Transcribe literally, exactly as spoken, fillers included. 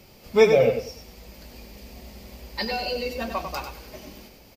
Withers. Ano ang English ng pakpak?